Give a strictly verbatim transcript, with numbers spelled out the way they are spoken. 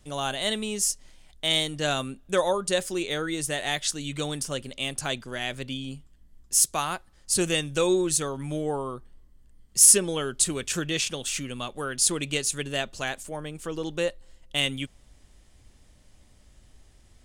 a lot of enemies, and um, there are definitely areas that actually you go into like an anti-gravity spot, so then those are more similar to a traditional shoot 'em up, where it sort of gets rid of that platforming for a little bit, and you